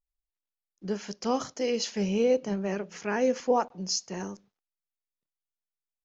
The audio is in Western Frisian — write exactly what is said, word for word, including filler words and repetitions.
De fertochte is ferheard en wer op frije fuotten steld.